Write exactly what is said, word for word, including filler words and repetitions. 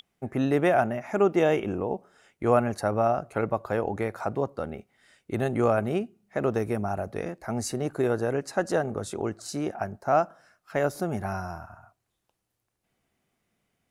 빌립의 아내 헤로디아의 일로 요한을 잡아 결박하여 옥에 가두었더니 이는 요한이 헤로데에게 말하되 당신이 그 여자를 차지한 것이 옳지 않다 하였음이라.